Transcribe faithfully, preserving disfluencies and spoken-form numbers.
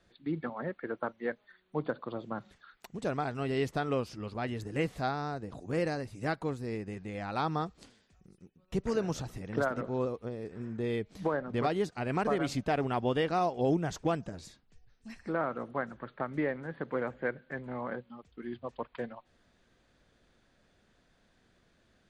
vino, ¿eh? Pero también muchas cosas más. Muchas más, ¿no? Y ahí están los, los valles de Leza, de Jubera, de Cidacos, de, de, de Alhama. ¿Qué podemos hacer en claro. este tipo eh, de, bueno, de pues, valles, además para... de visitar una bodega o unas cuantas? Claro, bueno, pues también ¿eh? se puede hacer en el turismo, ¿por qué no?